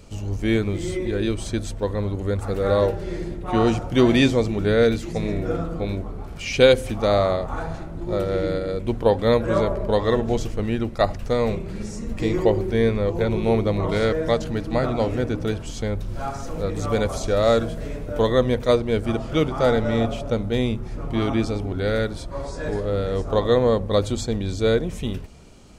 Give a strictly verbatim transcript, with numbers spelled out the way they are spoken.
Os governos, e aí eu cito os programas do governo federal, que hoje priorizam as mulheres como, como chefe da, é, do programa, por exemplo, o programa Bolsa Família, o cartão, quem coordena é no nome da mulher, praticamente mais de noventa e três por cento dos beneficiários. O programa Minha Casa Minha Vida, prioritariamente, também prioriza as mulheres. O, é, o programa Brasil Sem Miséria, enfim.